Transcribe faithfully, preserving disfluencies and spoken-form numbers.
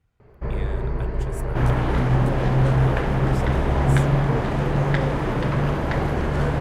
And I'm just not